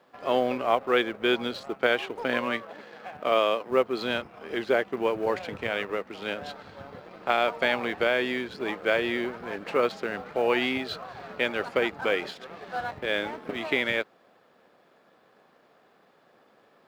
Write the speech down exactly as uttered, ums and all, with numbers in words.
owned, operated business, the Paschal family, uh, represent exactly what Washington County represents. High family values. They value and trust their employees, and they're faith-based. And you can't ask